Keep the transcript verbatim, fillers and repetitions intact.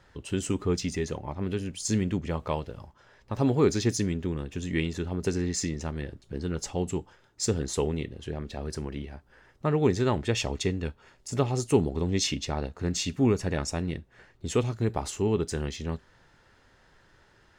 纯素科技这种啊，他们就是知名度比较高的哦。那他们会有这些知名度呢，就是原因是他们在这些事情上面本身的操作是很熟稔的，所以他们才会这么厉害。那如果你是那种比较小间的，知道他是做某个东西起家的，可能起步了才两三年，你说他可以把所有的整合行销